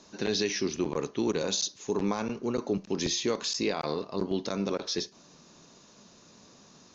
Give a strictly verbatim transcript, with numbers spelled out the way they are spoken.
Tres eixos d'obertures formant una composició axial al voltant de l'accés principal.